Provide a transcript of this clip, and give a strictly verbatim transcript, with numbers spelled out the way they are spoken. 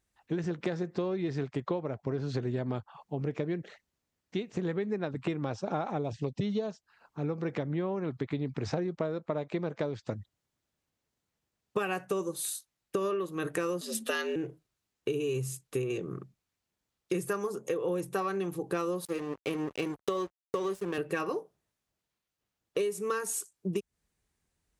Él es el que hace todo y es el que cobra, por eso se le llama hombre camión. Se le venden a quién más, a, a las flotillas, al hombre camión, al pequeño empresario. ¿Para, para qué mercado están? Para todos, todos los mercados están, este, estamos o estaban enfocados en, en, en todo, todo ese mercado. Es más